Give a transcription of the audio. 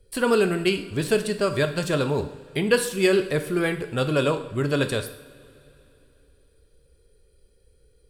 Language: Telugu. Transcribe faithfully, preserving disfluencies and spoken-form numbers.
పరిశ్రమల నుండి విసర్జిత వ్యర్థజలము ఇండస్ట్రియల్ ఎఫ్లూయెంట్ నదులలో విడుదల చేస్తారు.